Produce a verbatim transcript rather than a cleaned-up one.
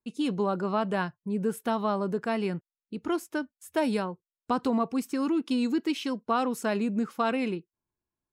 Реки, благо вода не доставала до колен, и просто стоял. Потом опустил руки и вытащил пару солидных форелей.